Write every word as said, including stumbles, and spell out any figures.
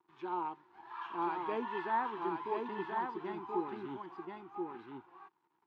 job. Uh, Gage is averaging uh, fourteen, Gage is averaging fourteen points a game for us. Mm-hmm.